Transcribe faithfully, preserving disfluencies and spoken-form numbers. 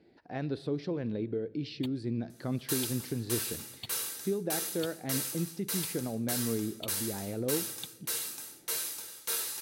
and the social and labor issues in countries in transition, field actor and institutional memory of the I L O,